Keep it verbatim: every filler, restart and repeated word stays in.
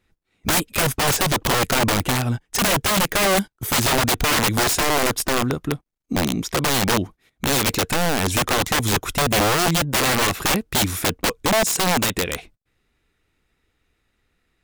Mais quand vous pensez à votre premier compte bancaire, là, tu sais, dans le temps à l'école, hein, vous faisiez vos dépôts avec vos salles dans la petite enveloppe, là. Hum, c'était bien beau. Mais avec le temps, ce vieux compte-là vous a coûté des milliers de dollars en frais, puis vous ne faites pas une scène d'intérêt.